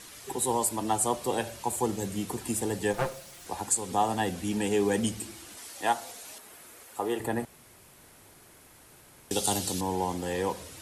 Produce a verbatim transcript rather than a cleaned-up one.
kusoo hoos marnaa sababtoo ah qof walba hadii korkiisa la jeexo waxa ka soo daadanay biimaha waa dhiig ya qabiilkani ida qaranka noo looneeyo